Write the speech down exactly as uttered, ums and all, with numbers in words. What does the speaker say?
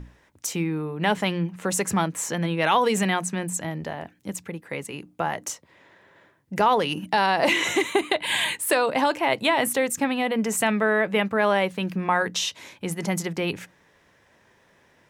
to nothing for six months, and then you get all these announcements, and uh, it's pretty crazy. But golly. Uh, so Hellcat, yeah, it starts coming out in December. Vampirella, I think March is the tentative date.